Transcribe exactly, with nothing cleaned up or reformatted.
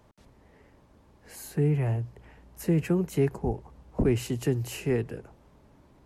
虽然最终结果会是正确的